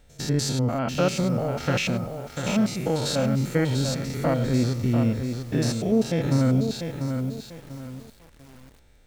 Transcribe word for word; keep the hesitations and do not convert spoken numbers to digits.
This is my personal passion. twenty-four seven, three sixty-five days a year. This is all segments.